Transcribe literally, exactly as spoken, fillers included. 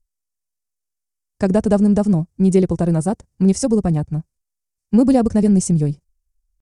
Когда-то давным-давно, недели полторы назад, мне все было понятно. Мы были обыкновенной семьей.